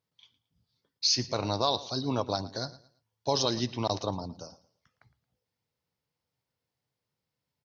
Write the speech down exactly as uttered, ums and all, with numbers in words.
Si per Nadal fa lluna blanca, posa al llit una altra manta.